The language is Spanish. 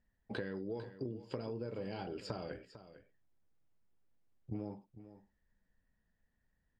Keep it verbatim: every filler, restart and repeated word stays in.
que hubo un fraude real, ¿sabes? Como,